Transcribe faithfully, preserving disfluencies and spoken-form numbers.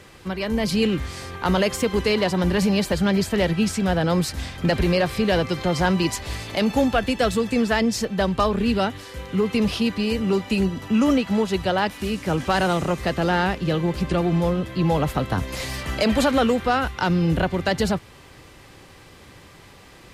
Marianna Gil, amb Alexia Putellas, amb Andrés Iniesta. És una llista llarguíssima de noms de primera fila de tots els àmbits. Hem compartit els últims anys d'en Pau Riba, l'últim hippie, l'únic músic galàctic, el pare del rock català i algú a qui trobo molt i molt a faltar. Hem posat la lupa amb reportatges a